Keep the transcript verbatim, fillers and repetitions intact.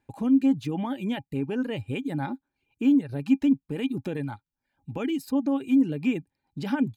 ᱡᱚᱠᱷᱚᱱ ᱜᱮ ᱡᱚᱢᱟᱜ ᱤᱧᱟᱹᱜ ᱴᱮᱵᱤᱞ ᱨᱮ ᱦᱮᱡ ᱮᱱᱟ, ᱤᱧ ᱨᱟᱹᱜᱤᱛᱮᱧ ᱯᱮᱨᱮᱡ ᱩᱛᱟᱹᱨᱮᱱᱟ ᱾ ᱵᱟᱹᱲᱤᱡ ᱥᱚ ᱫᱚ ᱤᱧ ᱞᱟᱹᱜᱤᱫ ᱡᱟᱦᱟᱱ